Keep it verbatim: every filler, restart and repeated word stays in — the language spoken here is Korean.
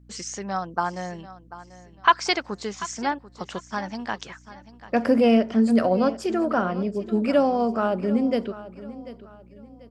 수 있으면 나는 확실히 고칠 수 있으면 더 좋다는 생각이야. 그러니까 그게 단순히 언어 치료가 아니고 독일어가 느는데도